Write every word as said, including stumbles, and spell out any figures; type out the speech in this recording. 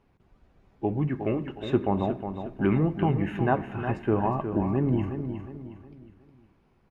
Au bout du compte, cependant, le montant du FNAP restera au même niveau.